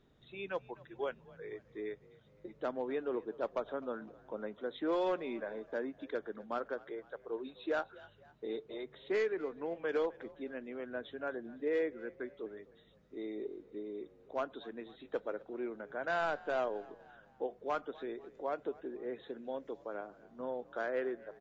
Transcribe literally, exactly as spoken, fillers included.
vecinos, porque bueno, este, estamos viendo lo que está pasando en, con la inflación y las estadísticas que nos marcan que esta provincia eh, excede los números que tiene a nivel nacional el INDEC respecto de, eh, de cuánto se necesita para cubrir una canasta o, o cuánto se cuánto te, es el monto para no caer en la